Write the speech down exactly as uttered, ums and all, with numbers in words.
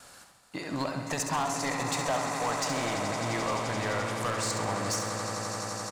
This past year, in two thousand fourteen, you opened your first stores.